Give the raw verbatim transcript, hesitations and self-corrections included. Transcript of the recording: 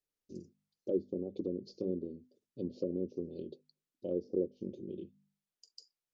based on academic standing and financial need by a selection committee.